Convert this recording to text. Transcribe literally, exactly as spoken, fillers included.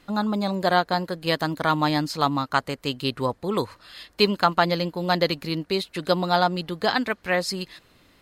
Dengan menyelenggarakan kegiatan keramaian selama K T T G dua puluh, tim kampanye lingkungan dari Greenpeace juga mengalami dugaan represi